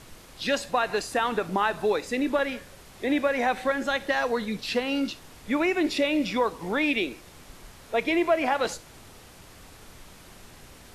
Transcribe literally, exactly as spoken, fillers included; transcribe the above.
just by the sound of my voice. Anybody, anybody have friends like that where you change? You even change your greeting. Like anybody have a